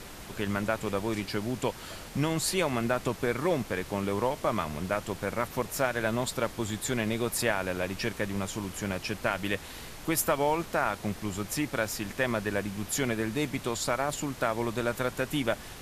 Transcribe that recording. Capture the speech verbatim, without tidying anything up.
che il mandato da voi ricevuto non sia un mandato per rompere con l'Europa, ma un mandato per rafforzare la nostra posizione negoziale alla ricerca di una soluzione accettabile. Questa volta, ha concluso Tsipras, il tema della riduzione del debito sarà sul tavolo della trattativa.